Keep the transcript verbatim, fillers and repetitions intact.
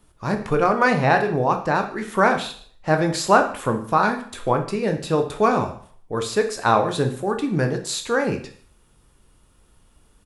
I put on my hat and walked out refreshed, having slept from five twenty until twelve, or six hours and forty minutes straight.